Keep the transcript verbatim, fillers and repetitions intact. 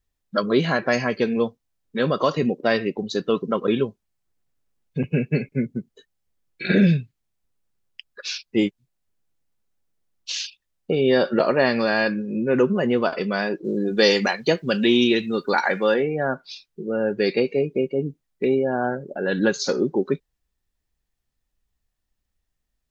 Đồng ý hai tay hai chân luôn. Nếu mà có thêm một tay thì cũng sẽ tôi cũng đồng ý luôn. thì thì ờ, rõ ràng là nó đúng là như vậy mà. Ừ, về bản chất mình đi ngược lại với ờ, về về cái cái cái cái cái ờ, gọi là lịch sử của cái